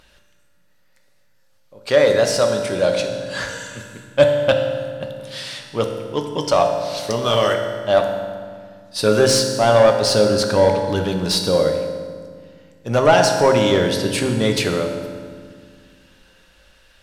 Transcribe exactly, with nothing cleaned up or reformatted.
Okay, that's some introduction. we'll, we'll, we'll talk. From the heart. Yep. So this final episode is called Living the Story. In the last forty years, the true nature of